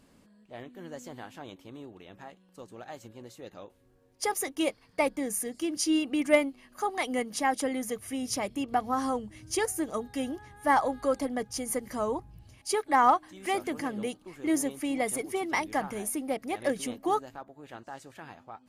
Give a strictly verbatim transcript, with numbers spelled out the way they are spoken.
两人更是在现场上演甜蜜五连拍，做足了爱情片的噱头。Trong sự kiện, tài tử xứ Kim Chi Biren không ngại ngần trao cho Lưu Dược Phi trái tim bằng hoa hồng trước giường ống kính và ôm cô thân mật trên sân khấu. Trước đó, Ren từng khẳng định Lưu Dược Phi là diễn viên mà anh cảm thấy xinh đẹp nhất ở Trung Quốc.